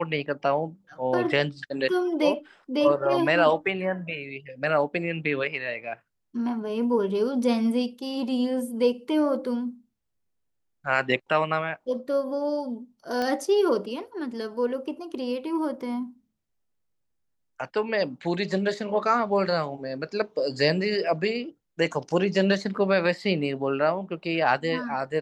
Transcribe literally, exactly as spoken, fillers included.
Support नहीं करता हूँ और पर जेन तुम जनरेशन को। देख और देखते मेरा हो, ओपिनियन भी है, मेरा ओपिनियन भी वही रहेगा। मैं वही बोल रही हूँ, जेनजी की रील्स देखते हो तुम? हाँ देखता हूँ ना मैं। तो, तो वो अ, अच्छी ही होती है ना, मतलब वो लोग कितने क्रिएटिव होते हैं। हाँ, तो मैं पूरी जनरेशन को कहाँ बोल रहा हूँ मैं, मतलब जेन अभी देखो, पूरी जनरेशन को मैं वैसे ही नहीं बोल रहा हूँ क्योंकि आधे हाँ, आधे